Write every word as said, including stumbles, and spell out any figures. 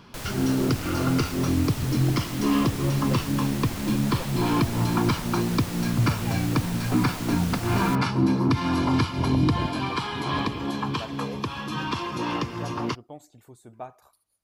Je pense qu'il faut se battre